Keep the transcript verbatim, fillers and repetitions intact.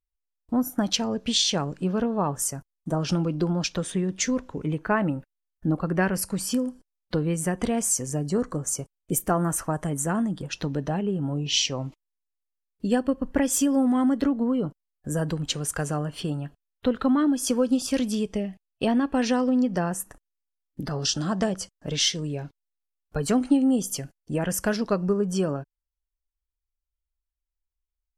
Он сначала пищал и вырывался, должно быть, думал, что сует чурку или камень, но когда раскусил, то весь затрясся, задергался и стал нас хватать за ноги, чтобы дали ему еще. «Я бы попросила у мамы другую», – задумчиво сказала Феня. «Только мама сегодня сердитая, и она, пожалуй, не даст». «Должна дать», – решил я. «Пойдем к ней вместе, я расскажу, как было дело».